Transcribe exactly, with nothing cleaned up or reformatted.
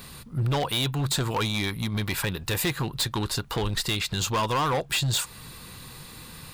not able to, or you, you maybe find it difficult to go to the polling station as well, there are options